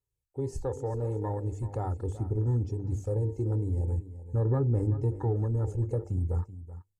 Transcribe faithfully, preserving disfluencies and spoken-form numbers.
Questo fonema unificato si pronuncia in differenti maniere, normalmente come una fricativa.